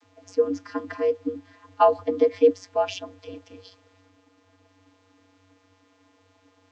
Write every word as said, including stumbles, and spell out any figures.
Infektionskrankheiten auch in der Krebsforschung tätig.